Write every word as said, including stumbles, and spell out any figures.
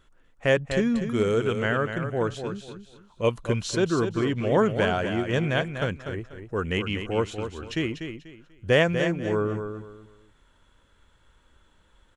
had two good American horses of considerably more value in that country, where native horses were cheap, than they were